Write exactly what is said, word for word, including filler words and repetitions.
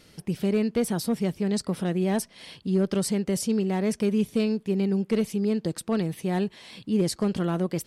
Diferentes asociaciones, cofradías y otros entes similares que dicen tienen un crecimiento exponencial y descontrolado que